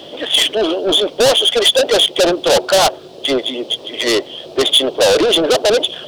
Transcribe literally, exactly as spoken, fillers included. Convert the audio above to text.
os impostos que eles estão querendo trocar de, de, de, de destino para a origem, exatamente